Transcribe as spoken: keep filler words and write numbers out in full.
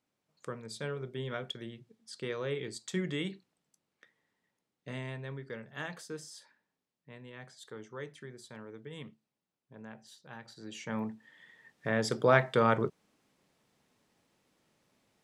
from the center of the beam out to the scale A is two D. And then we've got an axis, and the axis goes right through the center of the beam. And that axis is shown as a black dot with